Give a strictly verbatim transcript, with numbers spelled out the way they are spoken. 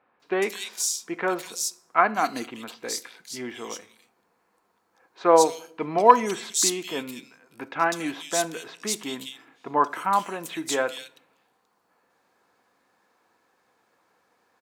mistakes because I'm not making mistakes, usually. So the more you speak and the time you spend speaking, the more confidence you get